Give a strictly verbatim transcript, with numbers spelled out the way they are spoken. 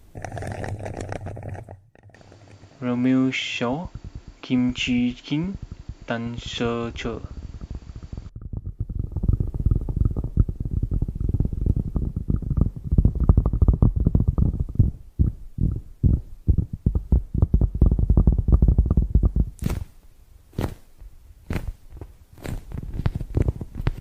Runme Shaw, Kum Chee Kin, Tan Ser Cher.